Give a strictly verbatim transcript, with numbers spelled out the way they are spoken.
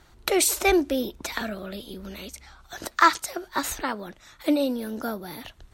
Does dim byd ar ôl i wneud, ond ateb athrawon yn union gywir.